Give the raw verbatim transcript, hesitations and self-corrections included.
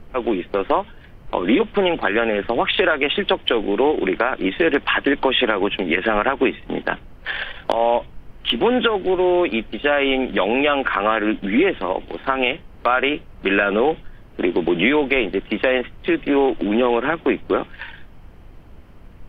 하고 있어서 어, 리오프닝 관련해서 확실하게 실적적으로 우리가 이 수혜를 받을 것이라고 좀 예상을 하고 있습니다. 어, 기본적으로 이 디자인 역량 강화를 위해서 뭐 상해, 파리, 밀라노 그리고 뭐 뉴욕에 이제 디자인 스튜디오 운영을 하고 있고요.